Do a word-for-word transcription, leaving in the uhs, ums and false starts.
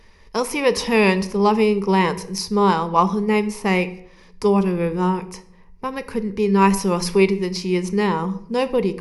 Elsie returned the loving glance and smile while her namesake daughter remarked, "Mamma couldn't be nicer or sweeter than she is now. Nobody